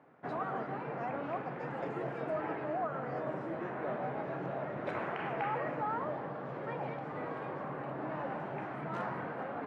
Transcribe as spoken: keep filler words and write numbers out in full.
I don't know, but they say six forty-four is...